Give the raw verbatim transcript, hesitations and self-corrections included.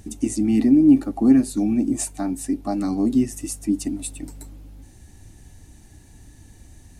измерены никакой разумной инстанцией по аналогии с действительностью.